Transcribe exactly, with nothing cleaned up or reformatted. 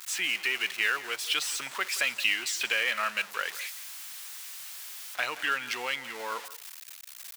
See, David here with just some quick thank yous today in our mid-break. I hope you're enjoying your